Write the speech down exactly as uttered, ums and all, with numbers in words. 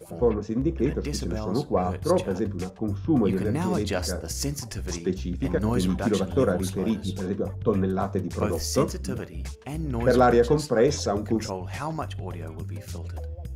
Progress Indicators, che ce ne sono quattro, per esempio un consumo di energia elettrica specifica, quindi un kilowattora riferiti per esempio a tonnellate di prodotto, per l'aria compressa un consumo